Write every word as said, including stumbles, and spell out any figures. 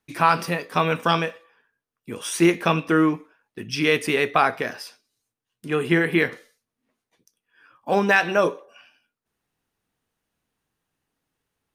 content coming from it. You'll see it come through the G A T A podcast. You'll hear it here. On that note,